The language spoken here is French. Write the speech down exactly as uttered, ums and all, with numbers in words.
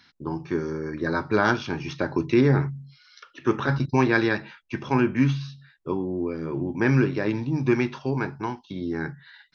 Donc, euh, il y a la plage juste à côté. Tu peux pratiquement y aller. Tu prends le bus ou, euh, ou même le- il y a une ligne de métro maintenant qui, euh,